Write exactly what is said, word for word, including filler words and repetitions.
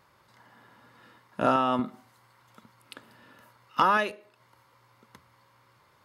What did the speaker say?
Um, I